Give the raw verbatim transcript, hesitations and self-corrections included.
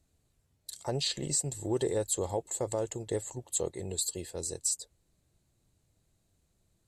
Anschließend wurde er zur Hauptverwaltung der Flugzeugindustrie versetzt.